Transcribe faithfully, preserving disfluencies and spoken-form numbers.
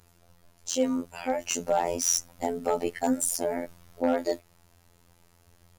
Jim Hurtubise and Bobby Unser were the